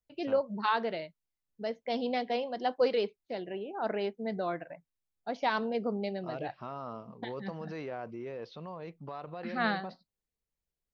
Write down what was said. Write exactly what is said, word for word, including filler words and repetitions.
क्योंकि अच्छा। लोग भाग रहे हैं, बस कहीं ना कहीं मतलब कोई रेस चल रही है और रेस में दौड़ रहे हैं, और शाम में घूमने में अरे मजा हाँ, वो तो आता है। मुझे याद ही है। सुनो, एक बार बार यार मेरे हाँ। पास